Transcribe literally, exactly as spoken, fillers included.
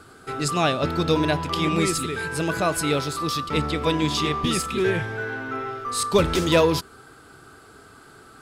Не знаю, откуда у меня такие мысли. Замахался я уже слушать эти вонючие писки. Скольким я уже